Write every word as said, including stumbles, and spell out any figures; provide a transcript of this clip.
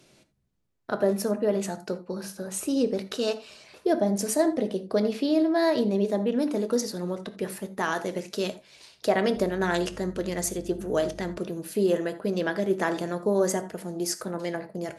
Ma penso proprio all'esatto opposto. Sì, perché io penso sempre che con i film inevitabilmente le cose sono molto più affrettate, perché chiaramente non hai il tempo di una serie T V, hai il tempo di un film, e quindi magari tagliano cose, approfondiscono meno alcuni